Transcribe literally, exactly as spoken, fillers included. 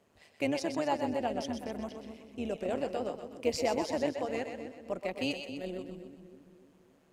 que no se pueda atender a los enfermos y, lo peor de todo, que se abuse del poder, porque aquí el,